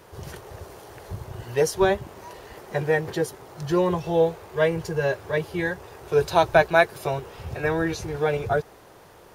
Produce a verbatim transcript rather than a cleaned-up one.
this way, and then just drilling a hole right into the right here for the talkback microphone, and then we're just gonna be running our